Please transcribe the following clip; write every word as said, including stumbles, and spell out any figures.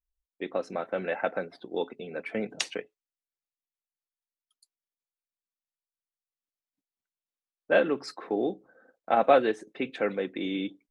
because my family happens to work in the train industry. That looks cool, uh, but this picture may be